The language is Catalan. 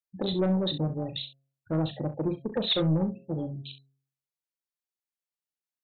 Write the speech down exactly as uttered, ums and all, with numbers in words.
Altres llengües berbers, però les característiques són molt diferents.